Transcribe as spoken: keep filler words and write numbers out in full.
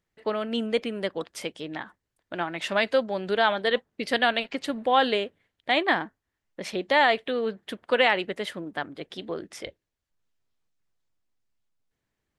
কোনো নিন্দে টিন্দে করছে কিনা। মানে অনেক সময় তো বন্ধুরা আমাদের পিছনে অনেক কিছু বলে, তাই না? তো সেইটা একটু চুপ করে আড়ি পেতে শুনতাম যে কি বলছে।